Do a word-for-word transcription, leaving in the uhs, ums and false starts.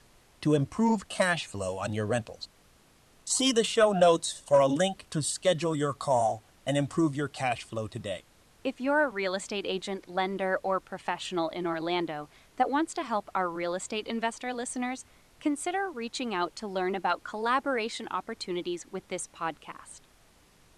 to improve cash flow on your rentals. See the show notes for a link to schedule your call and improve your cash flow today. If you're a real estate agent, lender, or professional in Orlando that wants to help our real estate investor listeners, consider reaching out to learn about collaboration opportunities with this podcast.